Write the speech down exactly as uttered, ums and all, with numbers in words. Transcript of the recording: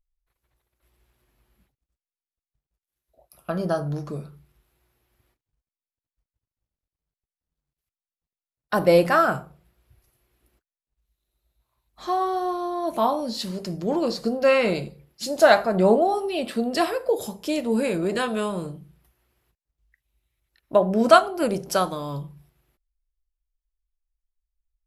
아니, 난 무교야. 아, 내가? 하, 나는 진짜 모르겠어. 근데 진짜 약간 영원히 존재할 것 같기도 해. 왜냐면 막 무당들 있잖아.